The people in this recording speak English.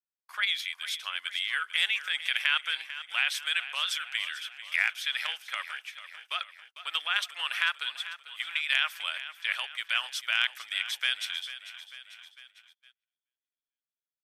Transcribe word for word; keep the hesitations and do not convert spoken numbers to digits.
Crazy this time of the year. Anything can happen. Last-minute buzzer beaters. Gaps in health coverage. But when the last one happens, you need Aflac to help you bounce back from the expenses.